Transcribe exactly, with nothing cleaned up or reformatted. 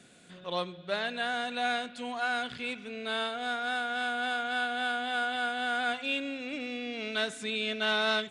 ربنا لا تؤاخذنا إن نسينا